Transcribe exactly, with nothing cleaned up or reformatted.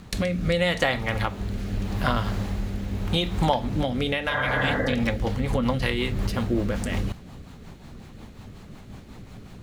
ไม่ไม่แน่ใจเหมือนกันครับอ่านี่หมอหมอมีแนะนำไหมครับจริงอย่างผมนี่ควรต้องใช้แชมพูแบบไหน